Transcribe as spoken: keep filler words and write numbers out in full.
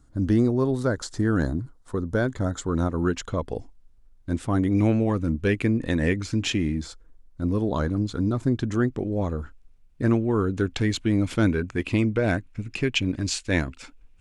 and being a little vexed herein, for the Badcocks were not a rich couple, and finding no more than bacon and eggs and cheese, and little items, and nothing to drink but water. In a word, their taste being offended, they came back to the kitchen and stamped.